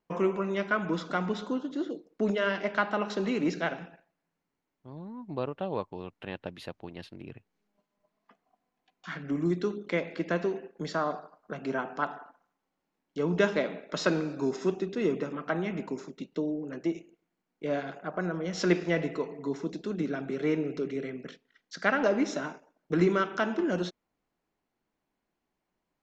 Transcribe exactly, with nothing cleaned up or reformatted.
kurikulumnya kampus, kampusku itu punya e-katalog sendiri sekarang. Oh, baru tahu aku ternyata bisa punya sendiri. Ah, dulu itu kayak kita tuh misal lagi rapat, ya udah kayak pesen GoFood itu ya udah makannya di GoFood itu, nanti ya apa namanya slipnya di Go, GoFood itu dilampirin untuk di reimburse. Sekarang nggak bisa, beli makan pun harus